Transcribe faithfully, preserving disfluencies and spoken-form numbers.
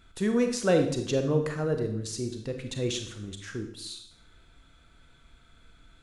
Two weeks later, General Kaledin received a deputation from his troops.